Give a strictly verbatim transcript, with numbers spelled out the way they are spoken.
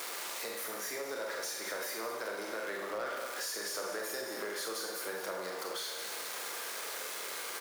En función de la clasificación de la línea regular se establecen diversos enfrentamientos.